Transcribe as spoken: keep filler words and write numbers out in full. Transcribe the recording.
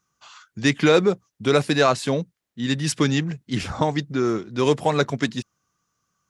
des clubs, de la fédération. Il est disponible, il a envie de, de reprendre la compétition.